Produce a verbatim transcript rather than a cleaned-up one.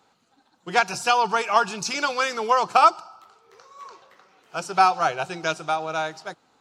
We got to celebrate Argentina winning the World Cup. That's about right. I think that's about what I expect.